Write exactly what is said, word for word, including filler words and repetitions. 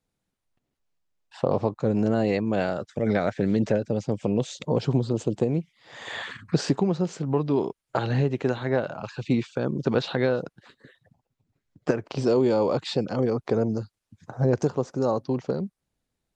فافكر ان انا يا اما اتفرج لي على فيلمين ثلاثه مثلا في النص، او اشوف مسلسل تاني. بس يكون مسلسل برضو على هادي كده، حاجه على خفيف، فاهم؟ ما تبقاش حاجه تركيز قوي او اكشن قوي او الكلام ده، حاجه تخلص كده على طول، فاهم؟